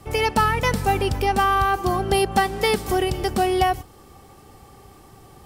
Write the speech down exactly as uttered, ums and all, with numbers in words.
பாடம் படிக்கவா பூமி பந்தை புரிந்து கொள்ள